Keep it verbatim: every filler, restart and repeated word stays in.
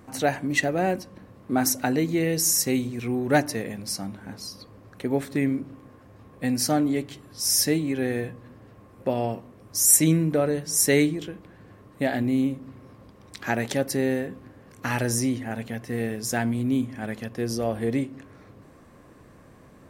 مطرح می شود مسئله سیرورت انسان هست که گفتیم انسان یک سیر با سین داره. سیر یعنی حرکت ارضی، حرکت زمینی، حرکت ظاهری.